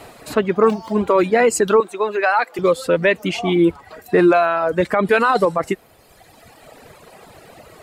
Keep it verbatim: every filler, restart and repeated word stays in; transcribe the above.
Punto I A S Tronzi contro i Galacticos, vertici del, del campionato, partita